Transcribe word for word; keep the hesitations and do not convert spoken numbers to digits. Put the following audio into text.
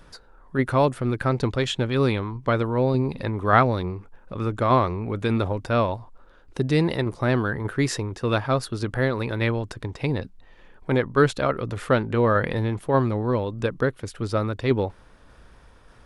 recalled from the contemplation of Ilium by the rolling and growling of the gong within the hotel, the din and clamor increasing till the house was apparently unable to contain it, when it burst out of the front door and informed the world that breakfast was on the table.